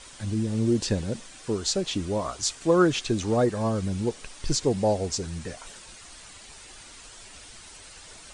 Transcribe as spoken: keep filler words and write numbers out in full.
and the young lieutenant, for such he was, flourished his right arm and looked pistol balls in death.